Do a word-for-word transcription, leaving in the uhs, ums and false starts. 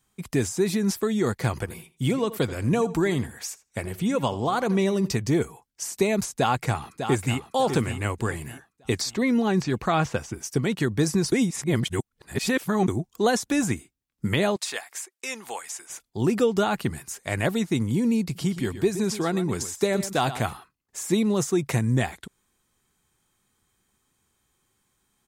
decisions for your company. You look for the no-brainers. And if you have a lot of mailing to do, Stamps dot com is the ultimate no-brainer. It streamlines your processes to make your business less busy. Mail checks, invoices, legal documents, and everything you need to keep your business running with Stamps dot com. Seamlessly connect